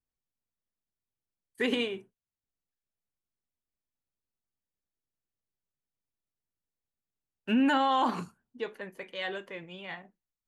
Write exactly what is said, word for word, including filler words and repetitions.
Sí, no, yo pensé que ya lo tenía.